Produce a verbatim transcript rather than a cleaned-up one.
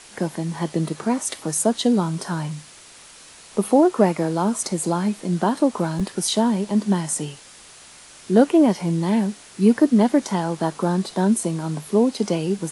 Guthrum had been depressed for such a long time. Before Gregor lost his life in battle, Grant was shy and mousy. Looking at him now, you could never tell that Grant dancing on the floor today was